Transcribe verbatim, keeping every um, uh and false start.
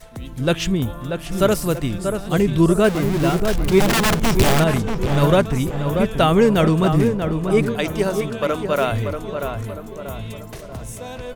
लक्ष्मी, सरस्वती आणि दुर्गा देवीला केंद्रवरती ठेवणारी नवरात्री ही तामिळनाडूमध्ये एक ऐतिहासिक परंपरा आहे.